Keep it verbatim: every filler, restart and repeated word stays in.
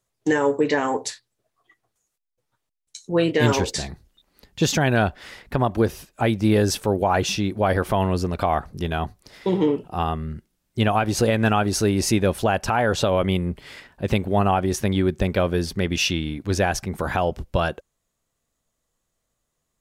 No, we don't. We don't. Interesting. Just trying to come up with ideas for why she, why her phone was in the car, you know? Mm-hmm. Um, you know, obviously, and then obviously you see the flat tire. So, I mean, I think one obvious thing you would think of is maybe she was asking for help, but